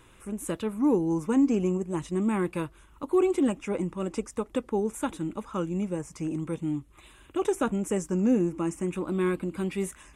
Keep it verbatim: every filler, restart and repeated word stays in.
different set of rules when dealing with Latin America, according to lecturer in politics Doctor Paul Sutton of Hull University in Britain. Doctor Sutton says the move by Central American countries